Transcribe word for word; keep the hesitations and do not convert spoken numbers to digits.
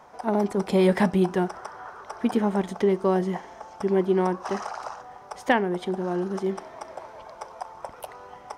Avanza, ok, ho capito. Qui ti fa fare tutte le cose prima di notte. Strano invece un cavallo così.